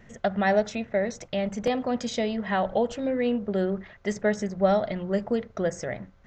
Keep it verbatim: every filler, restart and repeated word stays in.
of My Luxury First, and today I'm going to show you how ultramarine blue disperses well in liquid glycerin.